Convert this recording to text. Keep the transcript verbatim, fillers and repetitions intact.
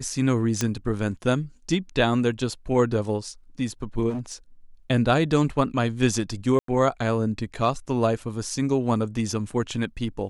I see no reason to prevent them. Deep down, they're just poor devils, these Papuans. And I don't want my visit to Ura Bora Island to cost the life of a single one of these unfortunate people.